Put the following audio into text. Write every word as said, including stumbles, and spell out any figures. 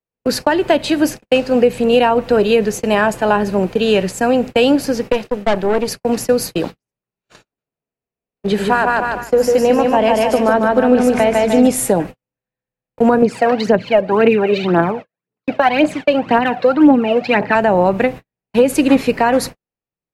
Os qualitativos que tentam definir a autoria do cineasta Lars von Trier são intensos e perturbadores como seus filmes. De, de fato, fato, seu, seu cinema, cinema parece, parece tomado, tomado por uma espécie, espécie de missão. Uma missão desafiadora e original, que parece tentar a todo momento e a cada obra ressignificar os